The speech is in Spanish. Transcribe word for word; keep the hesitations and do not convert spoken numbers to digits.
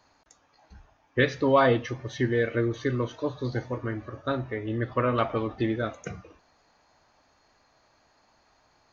Esto ha hecho posible reducir los costos de forma importante y mejorar la productividad.